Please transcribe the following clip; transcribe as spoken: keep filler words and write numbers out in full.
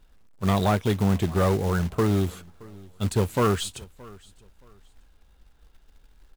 We're not likely going to grow or improve until first